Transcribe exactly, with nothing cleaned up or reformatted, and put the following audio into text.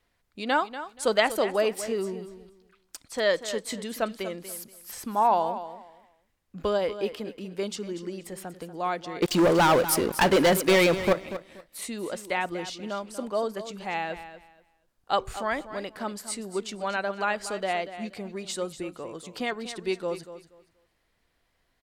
You know? You know? So that's so a that's way, a way to, to, to, to, to do something, something small, but, but it can eventually lead to something larger if you allow it to. I think that's very important to establish, you know, some goals that you have up front when it comes to what you want out of life so that you can reach those big goals. You can't reach the big goals